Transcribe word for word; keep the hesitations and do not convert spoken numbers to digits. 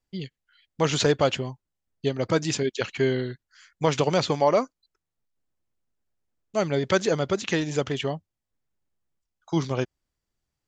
Oui. Moi, je ne savais pas, tu vois. Et elle me l'a pas dit, ça veut dire que moi, je dormais à ce moment-là. Non, elle me l'avait pas dit, elle m'a pas dit qu'elle allait les appeler, tu vois. Du coup, je me réveille.